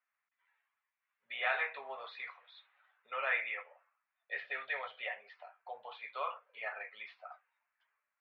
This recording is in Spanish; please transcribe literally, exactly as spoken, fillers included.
Viale tuvo dos hijos, Nora y Diego. Este último es pianista, compositor y arreglista.